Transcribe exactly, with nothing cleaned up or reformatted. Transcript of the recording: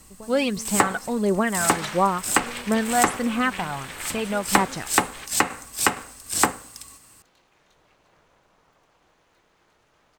Williamstown, only one hour's walk. Run less than half hour. Paid no catch-up.